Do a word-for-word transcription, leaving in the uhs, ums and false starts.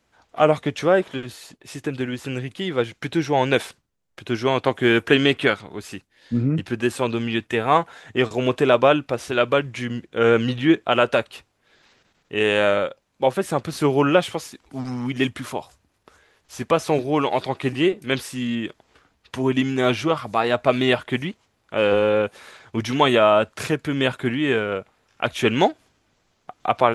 Alors que tu vois, avec le sy- système de Luis Enrique, il va plutôt jouer en neuf, plutôt jouer en tant que playmaker aussi. Il Mhm. peut descendre au milieu de terrain et remonter la balle, passer la balle du euh, milieu à l'attaque. Et euh, bah, en fait, c'est un peu ce rôle-là, je pense, où il est le plus fort. C'est pas son rôle en tant qu'ailier, même si pour éliminer un joueur, bah, il n'y a pas meilleur que lui. Euh, ou du moins, il y a très peu meilleur que lui euh, actuellement, à part